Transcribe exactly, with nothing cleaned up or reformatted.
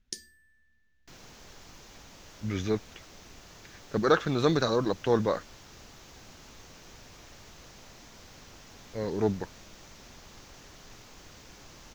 بالظبط. طب ايه رايك في النظام بتاع دوري الابطال بقى؟ اه، اوروبا.